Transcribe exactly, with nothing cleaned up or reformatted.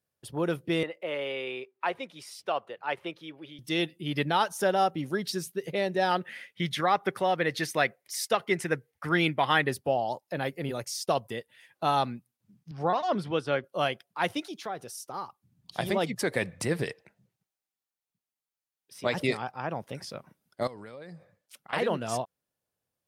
would have been a, I think he stubbed it. I think he, he did, he did not set up. He reached his hand down. He dropped the club and it just like stuck into the green behind his ball. And I, and he like stubbed it. Um, Rahm's was a, like, I think he tried to stop. He I think like, he took a divot. See, like I, he, I, I don't think so. Oh, really? I, I don't know.